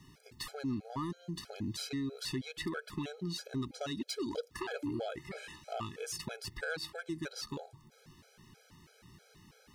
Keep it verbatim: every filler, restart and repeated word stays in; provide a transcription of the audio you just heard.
twin one and twin two, so you two are twins, and the play you two look kind of alike. Uh, is twins Paris where you go to school?